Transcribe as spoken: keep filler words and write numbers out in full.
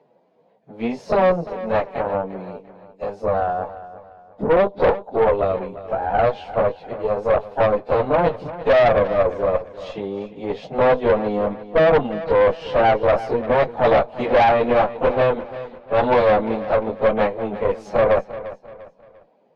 Viszont nekem ami ez a protokollaritás, vagy hogy ez a fajta nagy tervezettség és nagyon ilyen pontosság az, hogy meghal a királynő, akkor nem, nem olyan, mint amikor nekünk egy szeret